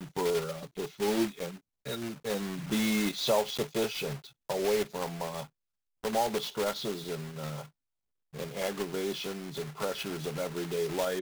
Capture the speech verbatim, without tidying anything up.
for uh, for food and, and and be self-sufficient away from uh, from all the stresses and uh, and aggravations and pressures of everyday life.